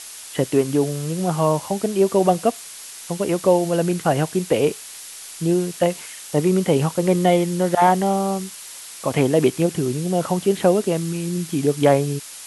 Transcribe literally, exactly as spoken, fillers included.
sẽ tuyển dụng nhưng mà họ không cần yêu cầu bằng cấp, không có yêu cầu mà là mình phải học kinh tế. Như tại tại vì mình thấy học cái ngành này nó ra nó có thể là biết nhiều thứ nhưng mà không chuyên sâu ấy, kìa mình chỉ được dạy